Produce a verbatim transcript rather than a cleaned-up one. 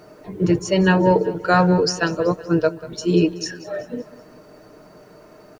ndetse nabo ubwabo usanga bakunda kubyiyita.